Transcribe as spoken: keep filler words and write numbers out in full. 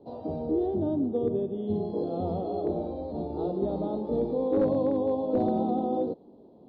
llenando de día a mi amante corazón.